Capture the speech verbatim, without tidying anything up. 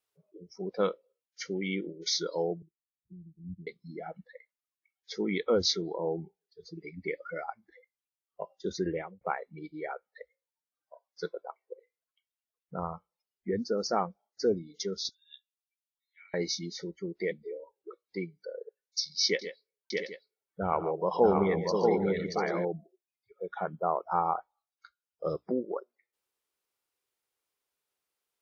五伏特除以五十欧姆 零点一 安培，除以二十五欧姆就是 零点二 安培，哦，就是两百 มิลลิ安培，哦，这个档位。那原则上这里就是 I C 输出电流稳定的极限。那我们后面后面一百欧姆你会看到它呃不稳。